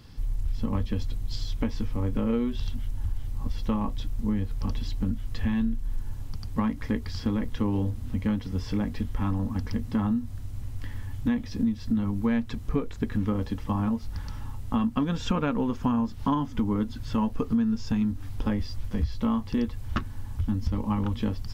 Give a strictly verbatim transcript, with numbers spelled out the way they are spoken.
So I just specify those. I'll start with participant ten, right click, select all, I go into the selected panel, I click done. Next it needs to know where to put the converted files. Um, I'm going to sort out all the files afterwards, so I'll put them in the same place they started, and so I will just